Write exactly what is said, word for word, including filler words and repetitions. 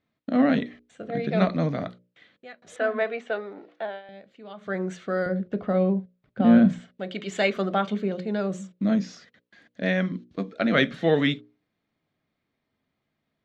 All right. So there I you did go. not know that. Yeah. So maybe some a uh, few offerings for the crow gods. Yeah. Might keep you safe on the battlefield. Who knows? Nice. Um. But anyway, before we